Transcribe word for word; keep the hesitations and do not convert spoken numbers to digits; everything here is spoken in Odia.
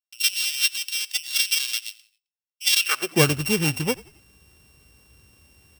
କୁଆଡେ କିଛି ହେଇଥିବ।